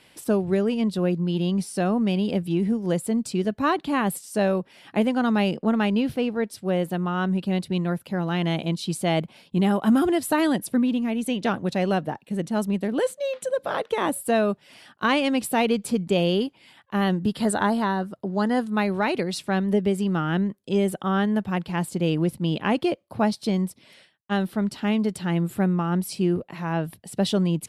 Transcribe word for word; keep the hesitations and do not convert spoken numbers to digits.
So really enjoyed meeting so many of you who listen to the podcast. So I think one of my one of my new favorites was a mom who came into me in North Carolina, and she said, you know, a moment of silence for meeting Heidi Saint John, which I love that because it tells me they're listening to the podcast. So I am excited today um, because I have one of my writers from The Busy Mom is on the podcast today with me. I get questions Um, from time to time from moms who have special needs